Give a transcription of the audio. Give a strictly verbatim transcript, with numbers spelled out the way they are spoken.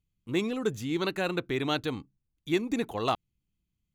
നിങ്ങളുടെ ജീവനക്കാരന്റെ പെരുമാറ്റം എന്തിന് കൊള്ളാം?